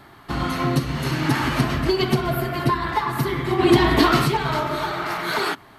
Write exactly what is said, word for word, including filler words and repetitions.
네가